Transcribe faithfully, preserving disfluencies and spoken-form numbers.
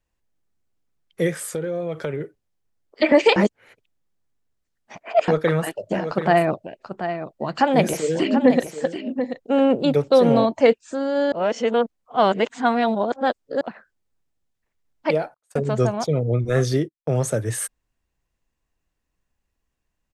え、それはわかる。はい。わかりますか？じゃあ答えを、答えを。わかんないです。わかんないです。うん、糸の鉄、私の、あ、で、さんめんも、はい。いや、どっちも同じ重さです。